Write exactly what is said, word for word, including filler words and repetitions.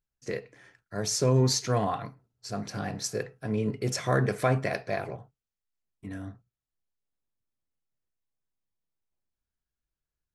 it are so strong sometimes that, I mean, it's hard to fight that battle, you know?